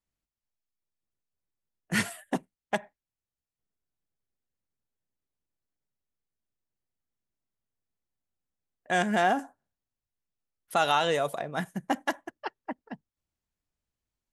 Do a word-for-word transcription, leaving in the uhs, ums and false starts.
Aha. Ferrari auf einmal.